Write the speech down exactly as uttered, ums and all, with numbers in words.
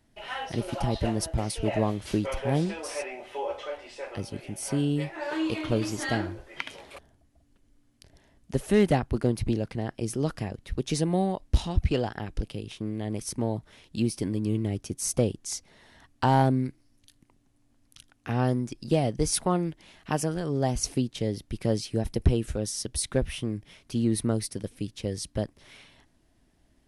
And if you type in this password wrong three times, as you can see, it closes down. The third app we're going to be looking at is Lookout, which is a more popular application and it's more used in the United States. Um, and yeah, this one has a little less features because you have to pay for a subscription to use most of the features, but